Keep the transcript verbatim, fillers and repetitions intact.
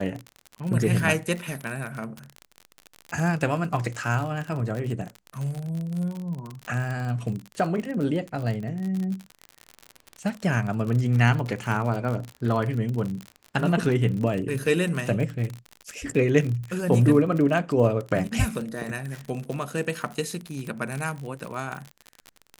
อ๋อเหมือนคล้ายๆเจ็ตแพ็กนะครับอ่าแต่ว่ามันออกจากเท้านะครับผมจำไม่ผิดอ่ะอ๋ออ่าผมจำไม่ได้มันเรียกอะไรนะสักอย่างอ่ะเหมือนมันยิงน้ำออกจากเท้าอ่ะแล้วก็แบบลอยขึ้นไปข้างบนอันนั้นน่ะเคยเห็นบ่อยเคยเคยเล่นไหมแต่ไม่เคยไม่เคยเล่นผมดูแล้วมันดูน่ากลัวแปลกๆน่าสนใจนะผมผมเคยไปขับเจ็ตสกีกับบานาน่าโบ๊ทแต่ว่า